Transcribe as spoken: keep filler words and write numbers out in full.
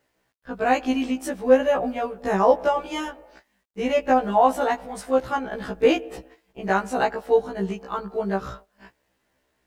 Gebruik hierdie liedse woorde om jou te help daarmee. Direk daarna sal ek vir ons voortgaan in gebed en dan sal ek 'n volgende lied aankondig.